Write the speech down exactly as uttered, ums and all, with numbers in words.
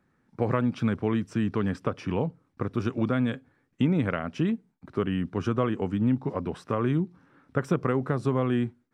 pohraničnej polícii to nestačilo, pretože údajne iní hráči, ktorí požiadali o výnimku a dostali ju, tak sa preukazovali